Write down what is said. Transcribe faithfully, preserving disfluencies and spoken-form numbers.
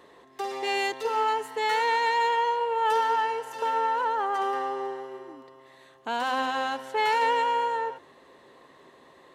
It was there I found a fair